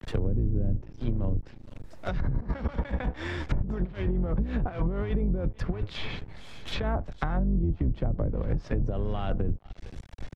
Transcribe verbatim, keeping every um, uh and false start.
So what is that emote? That's a great emote. Uh, we're reading the Twitch chat and YouTube chat, by the way. So it's a lot. It's